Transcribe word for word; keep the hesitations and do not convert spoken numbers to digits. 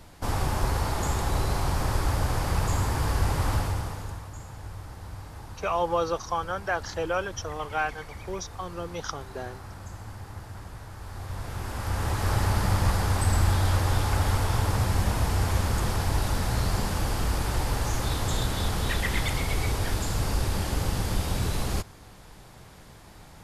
که آوازخوانان در خلال چهار قرن نخست آن را می‌خواندند.